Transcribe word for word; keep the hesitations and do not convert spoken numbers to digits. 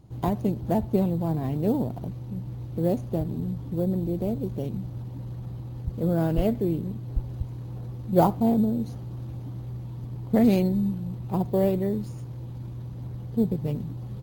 I think that's the only one I knew of. The rest of them, women did everything. They were on every drop hammers, crane operators, everything.